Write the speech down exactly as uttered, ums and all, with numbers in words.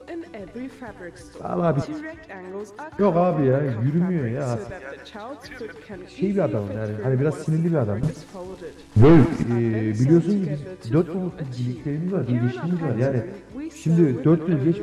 In every fabric store. Abi. Two rectangles are Yok abi ya yürümüyor ya. So that the child's foot can şey bir adam yani hani biraz sinirli bir adam. Böyle e, biliyorsun dört yıllık birliklerimiz var, ilişkimiz var yani. Şimdi dört yıl geç